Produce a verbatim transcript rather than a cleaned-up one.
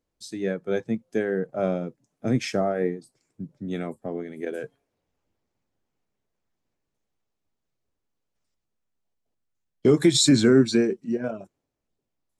So yeah, but I think they're uh I think Shy is, you know, probably gonna get it. Jokic deserves it. Yeah.